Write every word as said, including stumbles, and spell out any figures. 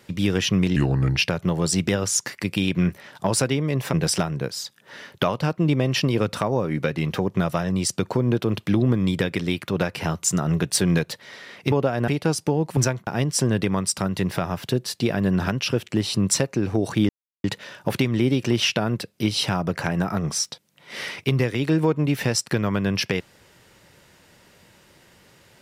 sibirischen Millionenstadt Nowosibirsk gegeben, außerdem in Fan des Landes. Dort hatten die Menschen ihre Trauer über den Tod Nawalnys bekundet und Blumen niedergelegt oder Kerzen angezündet. In wurde in Petersburg eine einzelne Demonstrantin verhaftet, die einen handschriftlichen Zettel hochhielt, auf dem lediglich stand: Ich habe keine Angst. In der Regel wurden die Festgenommenen später